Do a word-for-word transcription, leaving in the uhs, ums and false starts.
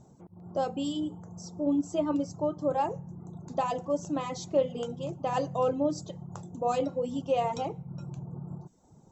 तो अभी स्पून से हम इसको थोड़ा दाल को स्मैश कर लेंगे। दाल ऑलमोस्ट बॉईल हो ही गया है।